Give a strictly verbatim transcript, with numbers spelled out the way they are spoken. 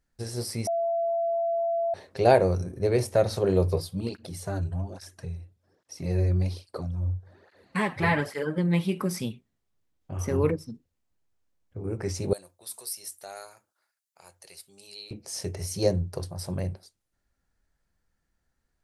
Eso sí, claro, debe estar sobre los dos mil quizá, ¿no? Este, si es de México, ¿no? Ah, Eh, claro, Ciudad de México sí, Ajá, seguro sí. seguro que sí. Bueno, Cusco sí está a tres mil setecientos más o menos.